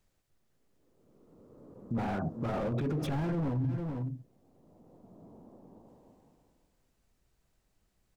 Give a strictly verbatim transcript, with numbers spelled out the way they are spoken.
Bà bà ở ký túc xá đúng không? Đúng không?